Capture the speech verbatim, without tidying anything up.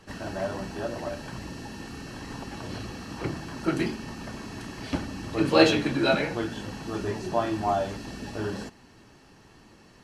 And the other one's the other way. Could be. Inflation could do that again. Which would explain why there's